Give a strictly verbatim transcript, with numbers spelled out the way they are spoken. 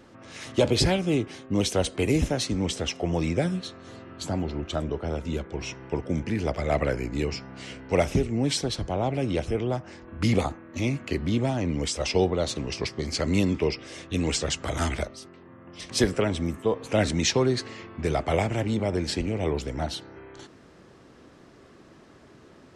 Y a pesar de nuestras perezas y nuestras comodidades, estamos luchando cada día por, por cumplir la palabra de Dios, por hacer nuestra esa palabra y hacerla viva, ¿eh? que viva en nuestras obras, en nuestros pensamientos, en nuestras palabras. Ser transmito, transmisores de la palabra viva del Señor a los demás.